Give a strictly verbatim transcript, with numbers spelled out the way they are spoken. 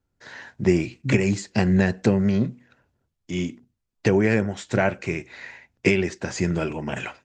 de Grey's Anatomy y te voy a demostrar que él está haciendo algo malo.